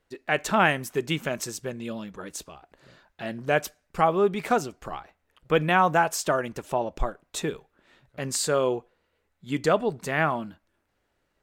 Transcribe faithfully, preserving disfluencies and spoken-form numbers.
at times the defense has been the only bright spot. And that's probably because of Pry. But now that's starting to fall apart too. And so you double down